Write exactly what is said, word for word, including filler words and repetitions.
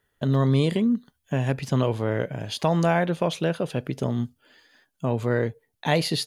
Een normering, uh, heb je het dan over uh, standaarden vastleggen of heb je het dan over eisen